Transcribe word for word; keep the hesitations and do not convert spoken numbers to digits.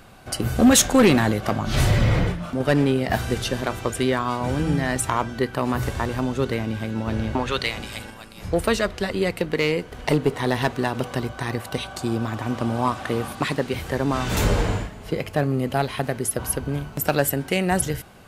ومشكورين عليه طبعا. مغنية أخذت شهرة فظيعة والناس عبدتها وماتت عليها. موجودة يعني هاي المغنية موجودة يعني هاي المغنية وفجأة بتلاقيها كبرت، قلبت على هبلة، بطلت تعرف تحكي، ما عاد عندها مواقف، ما حدا بيحترمها. في أكتر من نضال حدا بيسبسبني. صار لها سنتين نازلة